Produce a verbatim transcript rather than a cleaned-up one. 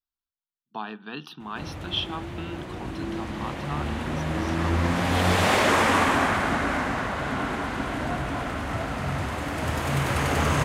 Bei Weltmeisterschaften konnte Tabata insgesamt